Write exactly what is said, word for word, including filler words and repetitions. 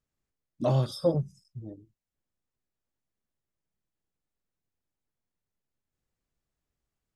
ああ、そうですね。